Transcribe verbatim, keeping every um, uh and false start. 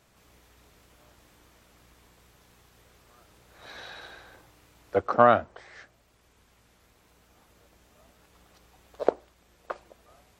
The crunch.